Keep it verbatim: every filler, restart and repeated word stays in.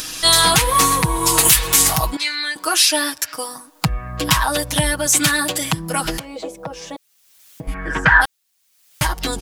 Обніми кошатко, але треба знати про хижість кошенят.